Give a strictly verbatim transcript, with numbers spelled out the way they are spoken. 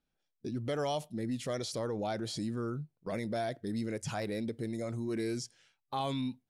that you're better off maybe trying to start a wide receiver, running back, maybe even a tight end, depending on who it is. Um,